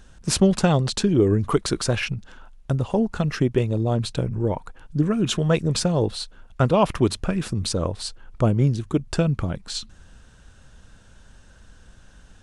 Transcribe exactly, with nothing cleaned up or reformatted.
The small towns, too, are in quick succession, and the whole country being a limestone rock, the roads will make themselves, and afterwards pay for themselves, by means of good turnpikes.